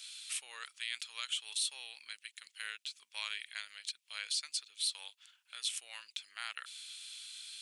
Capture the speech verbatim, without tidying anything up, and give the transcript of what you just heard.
For the intellectual soul may be compared to the body animated by a sensitive soul as form to matter.